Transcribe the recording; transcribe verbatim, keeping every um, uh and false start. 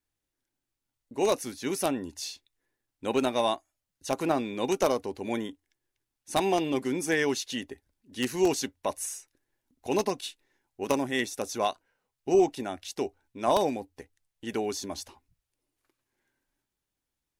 ごがつじゅうさんにち、信長は嫡男信忠と共にさんまんの軍勢を率いて岐阜を出発。この時、織田の兵士たちは大きな木と縄を持って移動しました。